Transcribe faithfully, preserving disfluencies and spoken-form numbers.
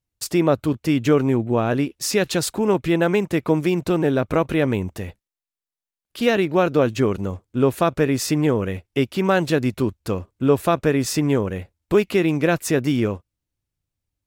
Stima tutti i giorni uguali, sia ciascuno pienamente convinto nella propria mente. Chi ha riguardo al giorno, lo fa per il Signore, e chi mangia di tutto, lo fa per il Signore, poiché ringrazia Dio.